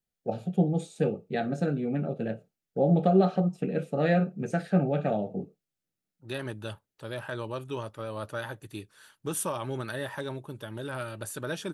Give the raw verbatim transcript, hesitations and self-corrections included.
وحطيتهم نص سوا يعني مثلا يومين او ثلاثه، واقوم مطلع حاطط في الاير فراير مسخن وواكل على طول. جامد ده، طريقة حلوة برضه وهت- وهتريحك كتير. بصوا عموما أي حاجة ممكن تعملها، بس بلاش